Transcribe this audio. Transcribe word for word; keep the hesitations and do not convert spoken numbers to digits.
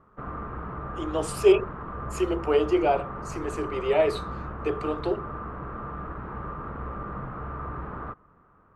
Y no sé si me puede llegar, si me serviría eso. De pronto